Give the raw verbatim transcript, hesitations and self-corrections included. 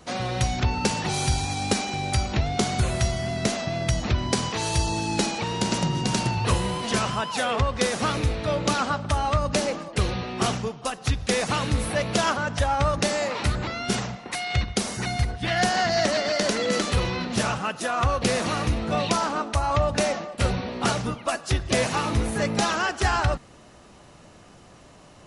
चाहोगे हमको वहाँ पाओगे, तुम अब बच के हमसे कहाँ जाओगे। ये तुम जहाँ जाओगे हमको वहाँ पाओगे, तुम अब बच के हमसे कहाँ जाओगे।